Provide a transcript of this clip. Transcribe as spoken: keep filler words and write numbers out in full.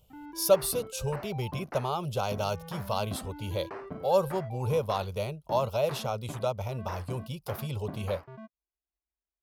سب سے چھوٹی بیٹی تمام جائیداد کی وارث ہوتی ہے اور وہ بوڑھے والدین اور غیر شادی شدہ بہن بھائیوں کی کفیل ہوتی ہے۔